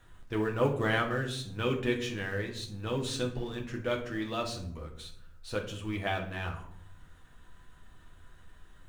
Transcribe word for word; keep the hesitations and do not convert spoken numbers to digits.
There were no grammars, no dictionaries, no simple introductory lesson books, such as we have now.